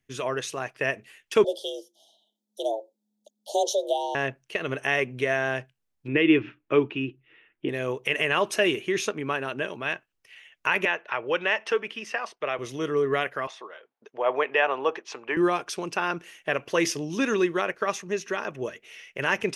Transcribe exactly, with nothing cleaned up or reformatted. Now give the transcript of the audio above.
artists like that. Toby Keith, you know, country guy, uh, kind of an ag guy, native Okie, you know, and, and I'll tell you, here's something you might not know, Matt. I got, I wasn't at Toby Keith's house, but I was literally right across the road. Well, I went down and looked at some dew rocks one time at a place literally right across from his driveway. And I can